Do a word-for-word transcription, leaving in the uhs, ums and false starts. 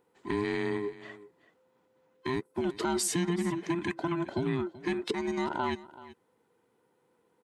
Bu tavsiyeleri hem ekonomik oluyor hem kendine ait